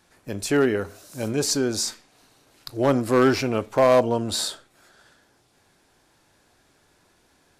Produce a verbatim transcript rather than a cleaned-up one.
interior. And this is one version of problems